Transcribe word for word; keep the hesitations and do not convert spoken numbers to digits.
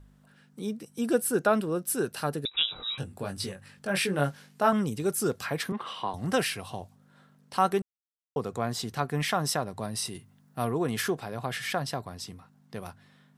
一一个字单独的字，它这个很关键。但是呢，当你这个字排成行的时候，它跟后的关系，它跟上下的关系啊，如果你竖排的话是上下关系嘛，对吧？